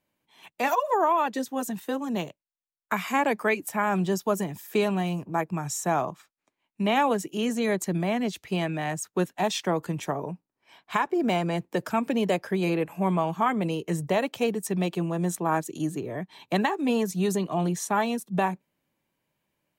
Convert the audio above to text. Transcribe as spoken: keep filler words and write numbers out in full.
And overall, I just wasn't feeling it. I had a great time, just wasn't feeling like myself. Now it's easier to manage P M S with estro control. Happy Mammoth, the company that created Hormone Harmony, is dedicated to making women's lives easier. And that means using only science-backed